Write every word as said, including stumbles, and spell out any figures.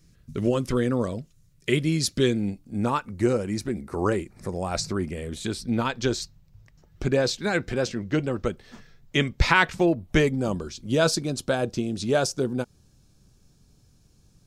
They've won three in a row. A D's been not good. He's been great for the last three games. Just not just pedestrian, not pedestrian, good numbers, but impactful, big numbers. Yes, against bad teams. Yes, they're not.